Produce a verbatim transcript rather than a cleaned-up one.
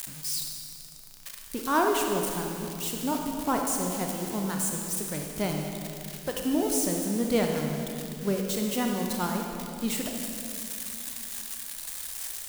The Irish Wolfhound should not be quite so heavy or massive as the Great Dane, but more so than the Deerhound, which, in general type, you should